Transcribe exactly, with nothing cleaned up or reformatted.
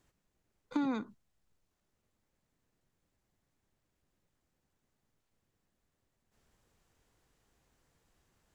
응.